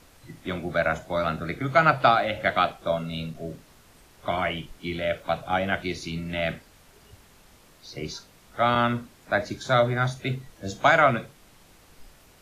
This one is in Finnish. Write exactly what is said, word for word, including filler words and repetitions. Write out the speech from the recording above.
jonkun verran spoilan tuli. Kyllä kannattaa ehkä katsoa niin kuin kaikki leffat, ainakin sinne seiskaan tai Jigsawin asti. Ja Spiral nyt